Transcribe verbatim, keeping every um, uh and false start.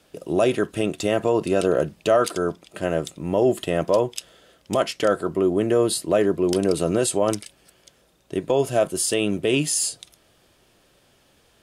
lighter pink Tampo, the other a darker kind of mauve Tampo. Much darker blue windows, lighter blue windows on this one. They both have the same base.